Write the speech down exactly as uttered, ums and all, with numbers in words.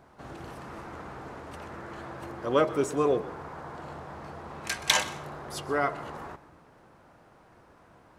I left this little scrap